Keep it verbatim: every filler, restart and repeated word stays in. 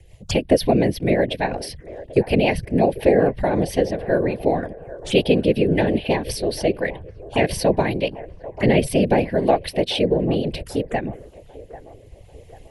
Take this woman's marriage vows. You can ask no fairer promises of her reform. She can give you none half so sacred, half so binding, and I say by her looks that she will mean to keep them.